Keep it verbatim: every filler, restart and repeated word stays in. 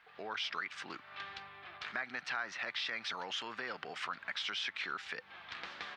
or straight flute. Magnetized hex shanks are also available for an extra secure fit.